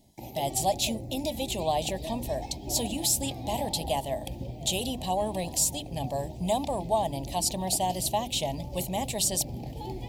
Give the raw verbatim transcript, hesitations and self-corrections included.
Beds let you individualize your comfort, so you sleep better together. J D Power ranks Sleep Number number one in customer satisfaction with mattresses